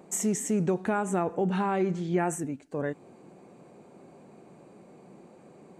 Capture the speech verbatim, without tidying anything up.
si si dokázal obhájiť jazvy, ktoré